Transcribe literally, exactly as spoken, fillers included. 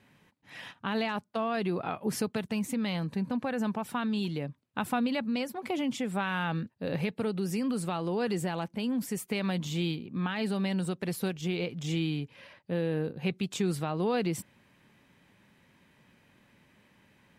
aleatório o seu pertencimento. Então, por exemplo, a família. A família, mesmo que a gente vá uh, reproduzindo os valores, ela tem um sistema de mais ou menos opressor de, de uh, repetir os valores.